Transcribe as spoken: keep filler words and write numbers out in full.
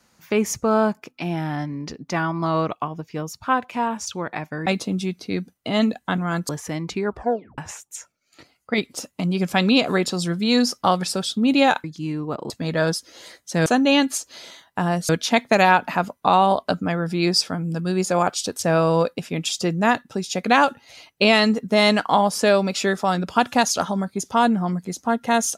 Facebook and download All the Feels podcast wherever. iTunes, YouTube, and on Ron. Listen to your podcasts. Great. And you can find me at Rachel's Reviews, all of our social media. You tomatoes. So Sundance. Uh, so check that out. Have all of my reviews from the movies I watched it. So if you're interested in that, please check it out. And then also make sure you're following the podcast at Hallmarkies Pod and Hallmarkies Podcast